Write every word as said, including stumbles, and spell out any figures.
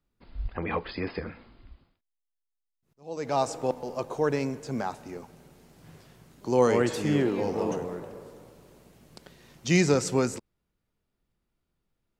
And we hope to see you soon. The Holy Gospel according to Matthew. Glory, Glory to, to you, O Lord. Lord. Jesus was